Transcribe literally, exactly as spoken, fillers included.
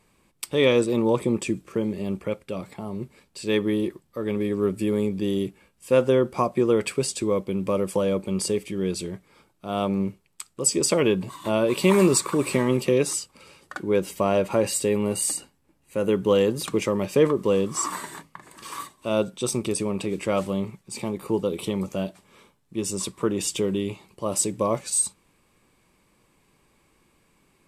Hey guys, and welcome to prim and prep dot com. Today we are going to be reviewing the Feather Popular Twist to Open Butterfly Open Safety Razor. Um, let's get started. Uh, it came in this cool carrying case with five high stainless feather blades, which are my favorite blades. Uh, just in case you want to take it traveling, it's kind of cool that it came with that, because it's a pretty sturdy plastic box.